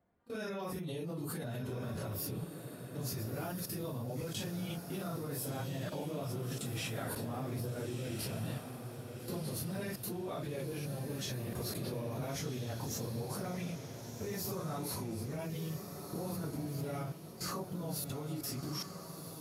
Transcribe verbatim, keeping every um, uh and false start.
To je relatívne jednoduché na implementáciu. Musí zbraň v civilnom oblečení je na druhej strane oveľa zložitejšie, ako má vyzerať uveriteľne. V tomto smere chcú, aby aj bežné oblečenie poskytovalo hráčovi nejakú formu ochrany, priestor na úschov zbraní, rôzne púzdra, schopnosť hodiť si pušku